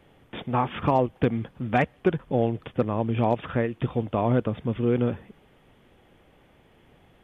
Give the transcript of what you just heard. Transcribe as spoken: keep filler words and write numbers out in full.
nasskaltem Wetter und der Name Schafskälte kommt daher, dass man früher